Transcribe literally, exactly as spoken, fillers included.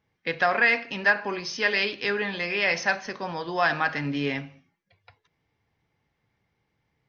Eta horrek indar polizialei euren legea ezartzeko modua ematen die.